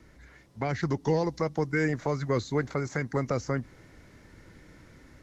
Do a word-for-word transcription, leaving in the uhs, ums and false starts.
embaixo do colo para poder, em Foz do Iguaçu, a gente fazer essa implantação.